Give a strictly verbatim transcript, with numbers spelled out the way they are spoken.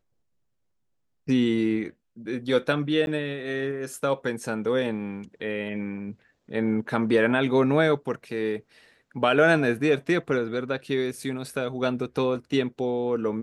Sí, de- yo también he, he estado pensando en, en, en cambiar en algo nuevo porque Valorant es divertido, pero es verdad que si uno está jugando todo el tiempo lo,